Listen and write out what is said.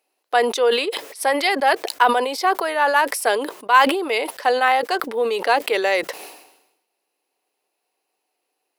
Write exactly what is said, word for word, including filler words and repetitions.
पंचोली संजय दत्त आ मनीषा कोइरालाक संग बागी मे खलनायकक भूमिका केलथि।